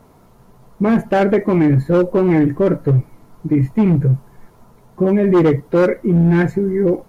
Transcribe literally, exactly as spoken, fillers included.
Más tarde comenzó con el corto "Distinto" con el director Ignacio